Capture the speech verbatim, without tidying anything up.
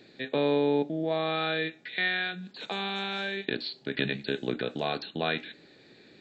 Oh, why can't I? It's beginning to look a lot like